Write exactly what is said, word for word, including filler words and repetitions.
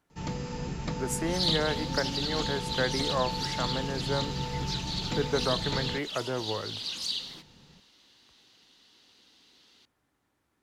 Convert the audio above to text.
The same year he continued his study of shamanism with the documentary Other World.